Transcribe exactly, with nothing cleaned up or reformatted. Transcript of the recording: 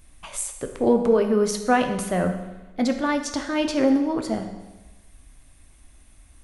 Yes, the poor boy who was frightened so, and obliged to hide here in the water.